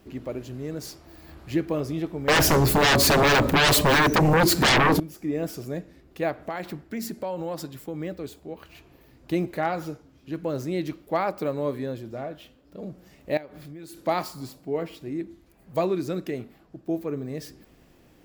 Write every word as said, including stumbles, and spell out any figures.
aqui para de Minas. O Gepanzinho já começa no final de semana próximo, aí tem muitos garotos, muitas crianças, né? Que é a parte principal nossa de fomento ao esporte, que é em casa. O Gepanzinho é de quatro a nove anos de idade, então é os primeiros passos do esporte, aí, valorizando quem? O povo paraminense.